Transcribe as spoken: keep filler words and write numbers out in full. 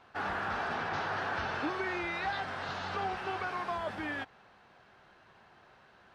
Liedson número nove.